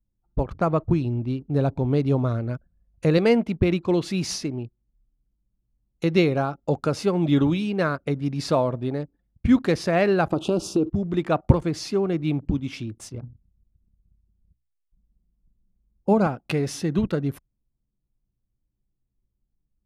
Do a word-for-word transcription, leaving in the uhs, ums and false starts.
Portava quindi, nella commedia umana, elementi pericolosissimi ed era occasione di ruina e di disordine più che se ella facesse pubblica professione di impudicizia. Ora che è seduta di